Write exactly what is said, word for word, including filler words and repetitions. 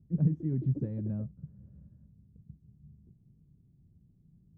I see what you're saying now.